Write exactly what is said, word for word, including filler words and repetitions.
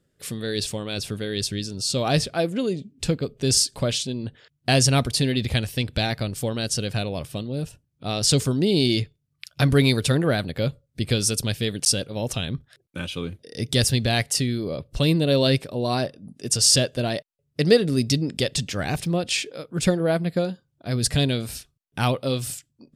from various formats for various reasons. So I, I really took this question as an opportunity to kind of think back on formats that I've had a lot of fun with. Uh, so for me, I'm bringing Return to Ravnica because that's my favorite set of all time. Naturally. It gets me back to a plane that I like a lot. It's a set that I admittedly didn't get to draft much, uh, Return to Ravnica. I was kind of out of